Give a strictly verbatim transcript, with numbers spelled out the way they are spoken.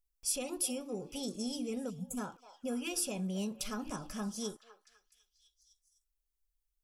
选举舞弊疑云笼罩，纽约选民长岛抗议。